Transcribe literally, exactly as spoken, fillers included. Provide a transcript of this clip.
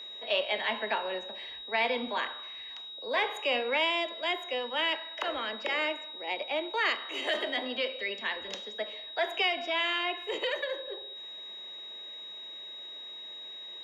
And I forgot what it's called. Red and black. Let's go red, let's go black. Come on, Jags, red and black. And then you do it three times and it's just like, let's go, Jags.